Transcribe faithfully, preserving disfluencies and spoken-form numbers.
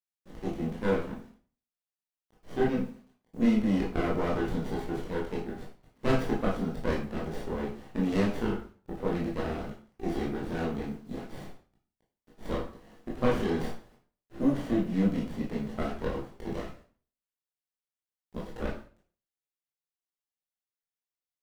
taking care of him. Shouldn't we be our brothers and sisters caretakers? That's the question that's begged by the story, and the answer, according to God, is a resounding yes. So, the question is, who should you be keeping track of today? Let's pray.